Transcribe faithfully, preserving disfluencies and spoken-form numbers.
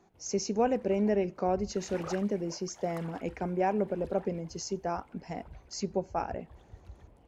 Se si vuole prendere il codice sorgente del sistema e cambiarlo per le proprie necessità, beh, si può fare.